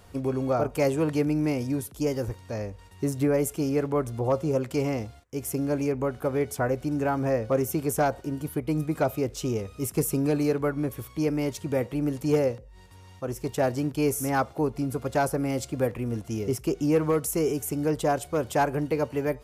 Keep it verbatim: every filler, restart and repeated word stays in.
नहीं बोलूँगा, पर कैजुअल गेमिंग में यूज़ किया जा सकता है। इस डिवाइस के ईयरबड्स बहुत ही हल्के हैं। एक सिंगल ईयरबड का वेट साढ़े तीन ग्राम है और इसी के साथ इनकी फिटिंग भी काफ़ी अच्छी है। इसके सिंगल ईयरबड में पचास एम ए एच की बैटरी मिलती है और इसके चार्जिंग केस में आपको तीन सौ पचास एम ए एच की बैटरी मिलती है। इसके ईयरबड से एक सिंगल चार्ज पर चार घंटे का प्लेबैक